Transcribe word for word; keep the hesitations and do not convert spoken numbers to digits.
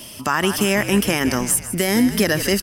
body care, and candles. Then get a fifty